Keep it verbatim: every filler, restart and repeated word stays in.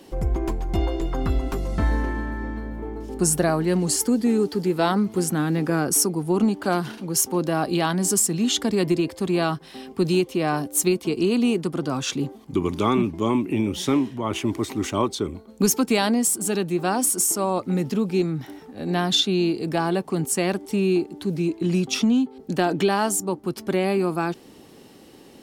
Pozdravljam v studiu tudi vam poznanega sogovornika, gospoda Janeza Seliškarja, direktorja podjetja Cvetje Eli. Dobrodošli. Dober dan vam in vsem vašim poslušalcem. Gospod Janez, zaradi vas so med drugim naši gala koncerti tudi lični, da glasbo podprejo vaš